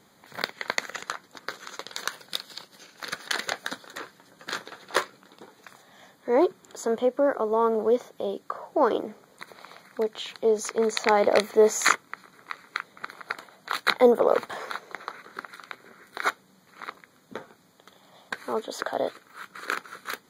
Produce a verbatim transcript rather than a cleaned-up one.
Alright, some paper along with a coin, which is inside of this envelope. I'll just cut it.